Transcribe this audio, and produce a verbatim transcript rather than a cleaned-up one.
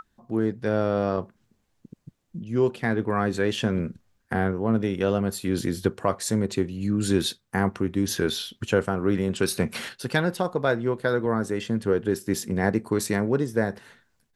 with uh, U O categorization, and one of the elements used is the proximity of users and producers, which I found really interesting. So can I talk about U O categorization to address this inadequacy, and what is that